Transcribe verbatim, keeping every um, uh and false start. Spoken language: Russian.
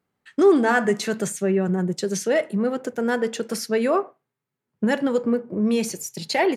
Ну, надо что-то свое, надо что-то свое. И мы вот это надо что-то свое, наверное, вот мы месяц встречались.